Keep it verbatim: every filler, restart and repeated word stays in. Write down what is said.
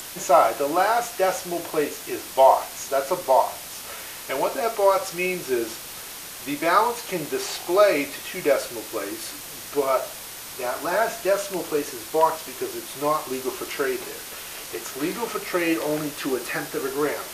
Inside, the last decimal place is bahts. That's a bahts. And what that bahts means is the balance can display to two decimal place, but that last decimal place is bahts because it's not legal for trade there. It's legal for trade only to a tenth of a gram.